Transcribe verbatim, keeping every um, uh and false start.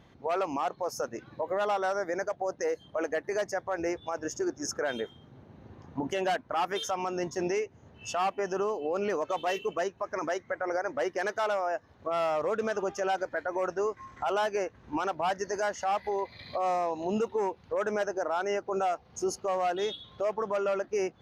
వాళ్ళ మార్పు వస్తుంది. ఒకవేళ లేదా వినకపోతే వాళ్ళు గట్టిగా చెప్పండి, మా దృష్టికి తీసుకురండి. ముఖ్యంగా ట్రాఫిక్ సంబంధించింది. షాప్ ఎదురు ఓన్లీ ఒక బైక్ బైక్ పక్కన బైక్ పెట్టాలి, కానీ బైక్ వెనకాల రోడ్డు మీదకి వచ్చేలాగా పెట్టకూడదు. అలాగే మన బాధ్యతగా షాపు ముందుకు రోడ్డు మీదకి రానియకుండా చూసుకోవాలి. తోపుడు బళ్ళోళ్ళకి